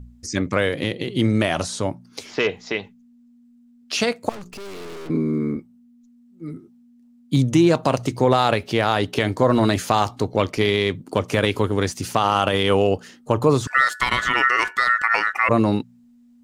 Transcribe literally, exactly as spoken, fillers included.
sempre eh, immerso. Sì, sì. C'è qualche mh, idea particolare che hai, che ancora non hai fatto, qualche, qualche record che vorresti fare o qualcosa su cui ancora non...